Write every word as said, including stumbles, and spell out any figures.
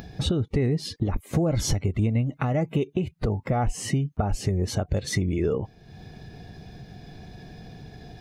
de ustedes, la fuerza que tienen hará que esto casi pase desapercibido.